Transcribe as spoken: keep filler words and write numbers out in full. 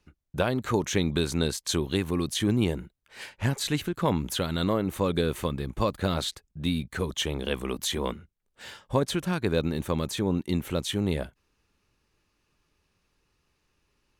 dein Coaching-Business zu revolutionieren. Herzlich willkommen zu einer neuen Folge von dem Podcast Die Coaching-Revolution. Heutzutage werden Informationen inflationär.